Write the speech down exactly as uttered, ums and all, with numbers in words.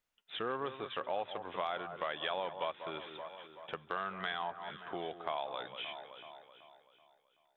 Services are also provided by yellow buses to Bournemouth and Poole College.